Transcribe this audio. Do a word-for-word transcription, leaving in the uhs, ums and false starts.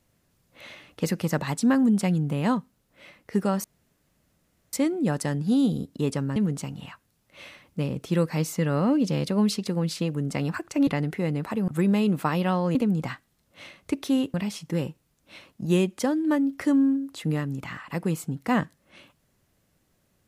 계속해서 마지막 문장인데요. 그것은 여전히 예전만의 문장이에요. 네, 뒤로 갈수록 이제 조금씩 조금씩 문장이 확장이라는 표현을 활용, remain vital이 됩니다. 특히 하시되 예전만큼 중요합니다 라고 했으니까